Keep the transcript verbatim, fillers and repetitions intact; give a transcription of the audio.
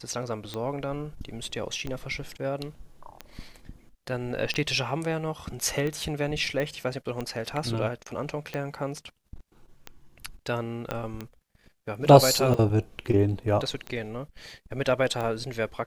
jetzt langsam besorgen dann. Die müsste ja aus China verschifft werden. Dann äh, Städtische haben wir ja noch. Ein Zeltchen wäre nicht schlecht. Ich weiß nicht, ob du noch ein Zelt hast ja. oder halt von Anton klären kannst. Dann, ähm, ja, Mitarbeiter. Das äh, wird gehen, ja. Das wird gehen, ne? Ja, Mitarbeiter sind wir praktisch